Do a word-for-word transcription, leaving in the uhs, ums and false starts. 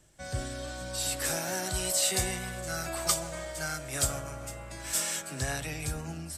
시간이 지나고 나면 나를 용서